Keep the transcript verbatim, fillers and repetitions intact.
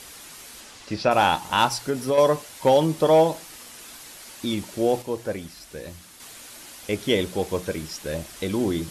Ci sarà Askzor contro il cuoco triste. E chi è il cuoco triste? È lui,